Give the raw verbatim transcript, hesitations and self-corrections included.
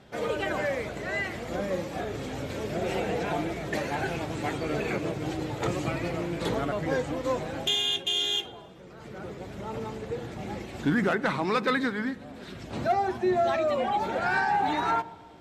দিদি গাড়িতে হামলা চালিয়েছে দিদি।